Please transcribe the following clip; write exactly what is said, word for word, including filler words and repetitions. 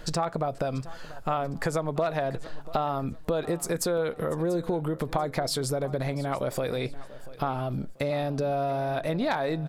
to talk about them because um, I'm a butthead. Um, but it's it's a, a really cool group of podcasters that I've been hanging out with lately. Um, and uh, and yeah, it,